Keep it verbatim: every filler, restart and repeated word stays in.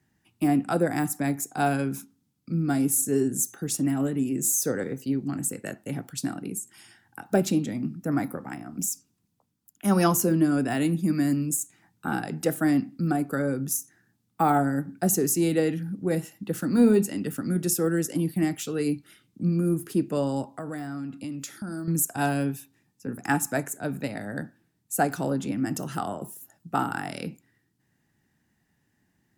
and other aspects of mice's personalities, sort of, if you want to say that they have personalities, uh, by changing their microbiomes. And we also know that in humans, uh, different microbes are associated with different moods and different mood disorders, and you can actually move people around in terms of sort of aspects of their psychology and mental health by